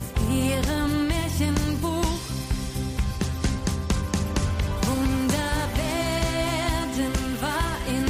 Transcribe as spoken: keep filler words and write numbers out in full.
Ihre Märchenbuch. Wunder werden wahr in